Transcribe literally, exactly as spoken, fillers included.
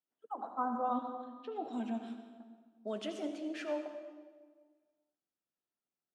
这么夸张，这么夸张。我之前听说过